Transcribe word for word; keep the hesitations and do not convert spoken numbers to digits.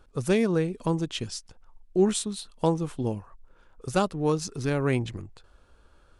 They lay on the chest, Ursus on the floor. That was the arrangement.